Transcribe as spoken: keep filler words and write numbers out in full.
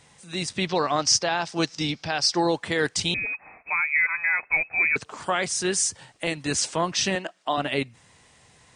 these people are on staff with the pastoral care team with crisis and dysfunction on a